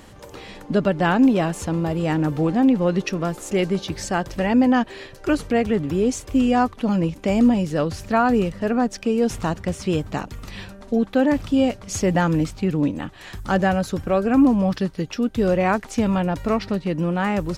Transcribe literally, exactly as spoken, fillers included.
Dobar dan, ja sam Marijana Buljan i vodit ću vas sljedećih sat vremena kroz pregled vijesti i aktualnih tema iz Australije, Hrvatske i ostatka svijeta. Utorak je sedamnaesti rujna, a danas u programu možete čuti o reakcijama na prošlotjednu najavu